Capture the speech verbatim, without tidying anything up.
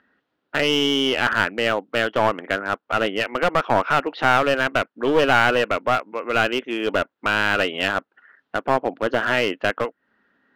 ให้อาหารแมวแมวจรเหมือนกันครับอะไรเงี้ยมันก็มาขอข้าวทุกเช้าเลยนะแบบรู้เวลาเลยแบบว่าเวลานี้คือแบบมาอะไรอย่างเงี้ยครับแล้วพ่อผมก็จะให้จะก็